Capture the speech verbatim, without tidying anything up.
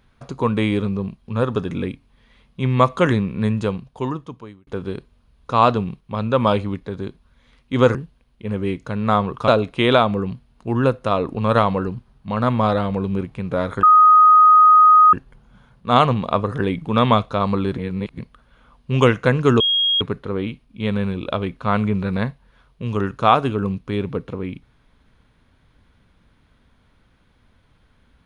பார்த்து கொண்டே இருந்தும் உணர்வதில்லை. இம்மக்களின் நெஞ்சம் கொழுத்து போய்விட்டது, காதும் மந்தமாகிவிட்டது. இவர்கள் எனவே கண்ணாமல் கால் கேளாமலும் உள்ளத்தால் உணராமலும் மனம் மாறாமலும் இருக்கின்றார்கள். நானும் அவர்களை குணமாக்காமல் இருந்தேன். உங்கள் கண்களோ பேர் பெற்றவை, ஏனெனில் அவை காண்கின்றன. உங்கள் காதுகளும் பேர் பெற்றவை,